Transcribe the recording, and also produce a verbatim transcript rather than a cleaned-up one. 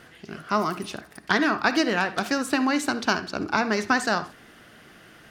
You know, how long can Chuck? I know, I get it. I, I feel the same way sometimes. I'm, I amaze myself.